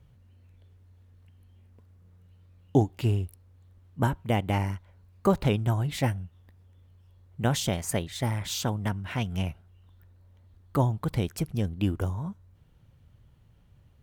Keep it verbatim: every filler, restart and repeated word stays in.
Ok, Báp Đà Đa có thể nói rằng nó sẽ xảy ra sau năm hai nghìn. Con có thể chấp nhận điều đó.